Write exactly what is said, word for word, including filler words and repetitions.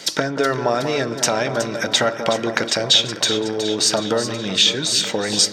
spend their money and time and attract public attention to some burning issues, for instance